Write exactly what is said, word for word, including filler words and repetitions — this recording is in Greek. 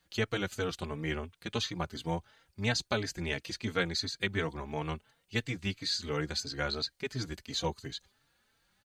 και απελευθέρωση των ομήρων και το σχηματισμό μιας παλαιστινιακής κυβέρνησης εμπειρογνωμόνων για τη διοίκηση της Λωρίδας της Γάζας και της Δυτικής Όχθης.